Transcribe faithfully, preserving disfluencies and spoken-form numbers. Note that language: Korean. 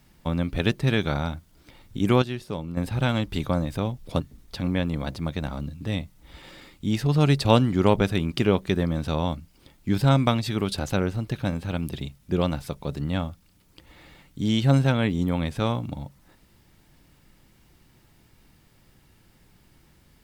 는 베르테르가 이루어질 수 없는 사랑을 비관해서 권, 장면이 마지막에 나왔는데 이 소설이 전 유럽에서 인기를 얻게 되면서 유사한 방식으로 자살을 선택하는 사람들이 늘어났었거든요. 이 현상을 인용해서 뭐